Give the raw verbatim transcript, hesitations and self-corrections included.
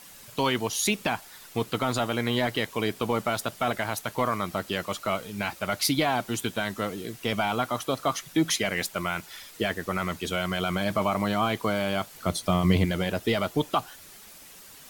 toivo sitä, mutta kansainvälinen jääkiekkoliitto voi päästä pälkähästä koronan takia, koska nähtäväksi jää, pystytäänkö keväällä kaksituhattakaksikymmentäyksi järjestämään jääkiekon M M-kisoja. Me elämme epävarmoja aikoja ja katsotaan, mihin ne meidät vievät. Mutta